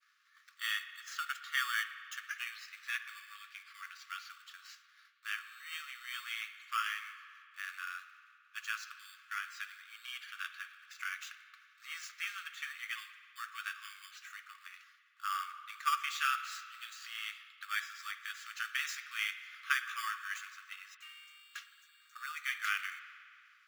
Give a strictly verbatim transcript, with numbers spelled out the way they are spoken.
and it's sort of tailored to produce exactly what we're looking for in espresso, which is that really, really fine and uh, adjustable grind setting that you need for that type of extraction. These, these are the two that you're going to work with at home most frequently. Um, in coffee shops, you can see devices like this, which are basically high-powered versions of these. A really good grinder.